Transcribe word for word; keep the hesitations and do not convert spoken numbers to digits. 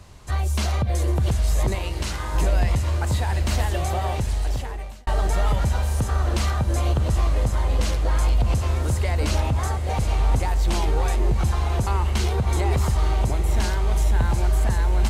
Snake, good. I try to tell him both. I try to tell him both. Let's get it. Got you on what? Uh, yes. One time, one time, one time, one